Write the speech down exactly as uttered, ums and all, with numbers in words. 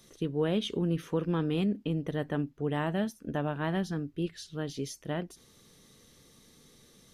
distribueix uniformement entre temporades, de vegades amb pics registrats.